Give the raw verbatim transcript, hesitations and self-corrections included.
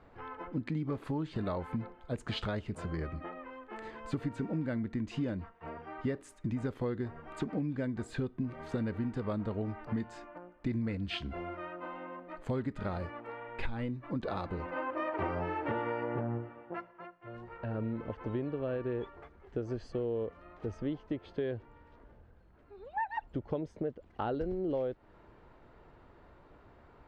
und lieber Furche laufen, als gestreichelt zu werden. So viel zum Umgang mit den Tieren. Jetzt in dieser Folge zum Umgang des Hirten auf seiner Winterwanderung mit den Menschen. Folge drei. Kain und Abel. Ähm, auf der Winterweide, das ist so das Wichtigste. Du kommst mit allen Leuten